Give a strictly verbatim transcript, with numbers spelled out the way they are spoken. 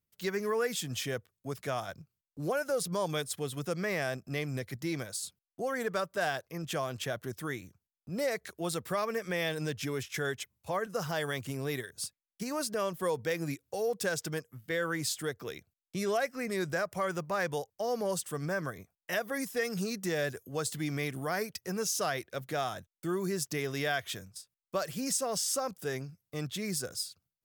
life-giving relationship with God. One of those moments was with a man named Nicodemus. We'll read about that in John chapter three. Nick was a prominent man in the Jewish church, part of the high-ranking leaders. He was known for obeying the Old Testament very strictly. He likely knew that part of the Bible almost from memory. Everything he did was to be made right in the sight of God through his daily actions. But he saw something in Jesus.